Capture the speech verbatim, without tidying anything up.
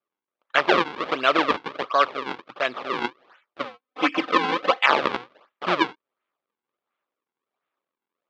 I think it's another way for Carson potentially to continue to add to the